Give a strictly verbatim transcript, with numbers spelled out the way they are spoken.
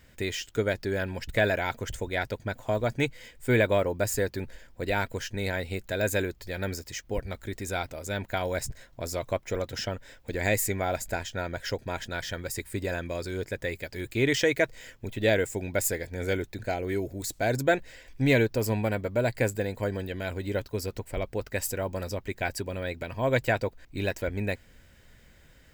és követően most Keller Ákost fogjátok meghallgatni. Főleg arról beszéltünk, hogy Ákos néhány héttel ezelőtt ugye a Nemzeti Sportnak kritizálta az em ká o ezt azzal kapcsolatosan, hogy a helyszínválasztásnál meg sok másnál sem veszik figyelembe az ő ötleteiket, ő kéréseiket, úgyhogy erről fogunk beszélgetni az előttünk álló jó húsz percben. Mielőtt azonban ebbe belekezdenénk, hadd mondjam el, hogy iratkozzatok fel a podcastre abban az applikációban, amelyikben hallgatjátok, illetve minden